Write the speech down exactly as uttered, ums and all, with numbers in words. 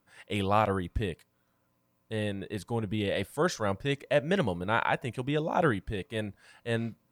a lottery pick. And it's going to be a first-round pick at minimum. And I, I think he'll be a lottery pick. And and